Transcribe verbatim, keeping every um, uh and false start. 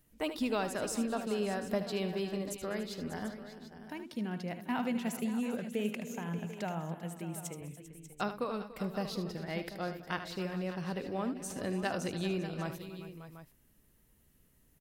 Thank you guys, that was some lovely uh, veggie and vegan inspiration there. Thank you, Nadia. Out of interest, are you a big fan of dal as these two? I've got a confession to make. I've actually only ever had it once, and that was at uni. My